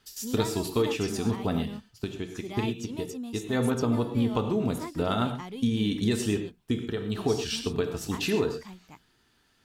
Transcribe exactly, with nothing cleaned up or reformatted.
стрессоустойчивости, ну, в плане устойчивости к критике. Если об этом вот не подумать, да, и если ты прям не хочешь, чтобы это случилось,